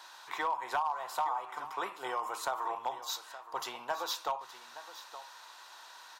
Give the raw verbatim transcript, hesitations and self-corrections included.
Secure his R S I completely over several months, but he never stopped.